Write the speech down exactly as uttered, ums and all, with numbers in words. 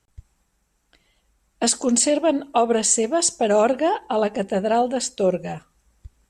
Es conserven obres seves per a orgue a la catedral d'Astorga.